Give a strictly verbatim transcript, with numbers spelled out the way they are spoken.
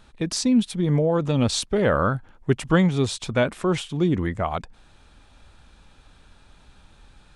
it seems to be more than a spare, which brings us to that first lead we got.